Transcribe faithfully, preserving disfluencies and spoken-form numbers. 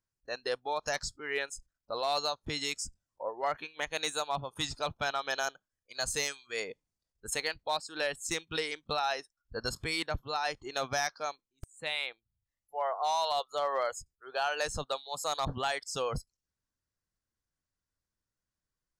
then they both experience the laws of physics or working mechanism of a physical phenomenon in the same way. The second postulate simply implies that the speed of light in a vacuum is same for all observers regardless of the motion of light source.